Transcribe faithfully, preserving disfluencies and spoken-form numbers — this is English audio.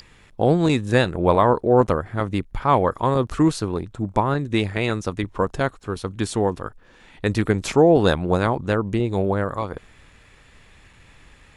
Only then will our order have the power unobtrusively to bind the hands of the protectors of disorder, and to control them without their being aware of it.